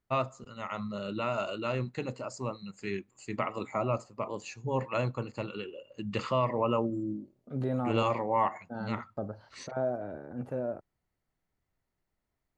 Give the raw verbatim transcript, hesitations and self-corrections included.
نعم، لا لا يمكنك اصلا في في بعض الحالات، في بعض الشهور لا يمكنك ال- ال- الادخار ولو دينار دولار واحد. واحد. آه نعم. بالطبع. فأنت